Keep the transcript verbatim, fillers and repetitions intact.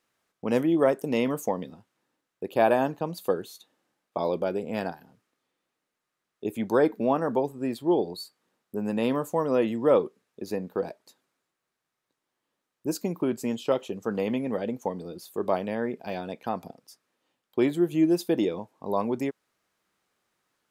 Whenever you write the name or formula, the cation comes first, followed by the anion. If you break one or both of these rules, then the name or formula you wrote is incorrect. This concludes the instruction for naming and writing formulas for binary ionic compounds. Please review this video along with the